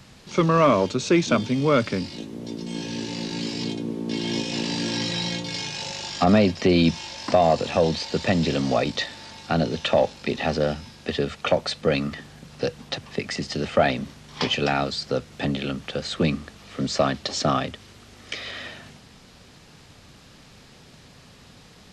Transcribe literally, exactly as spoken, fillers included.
for morale to see something working. I made the bar that holds the pendulum weight, and at the top it has a bit of clock spring that fixes to the frame, which allows the pendulum to swing from side to side.